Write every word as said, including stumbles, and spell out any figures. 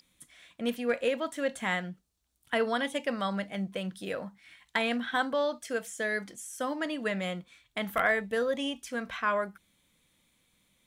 And if you were able to attend, I want to take a moment and thank you. I am humbled to have served so many women and for our ability to empower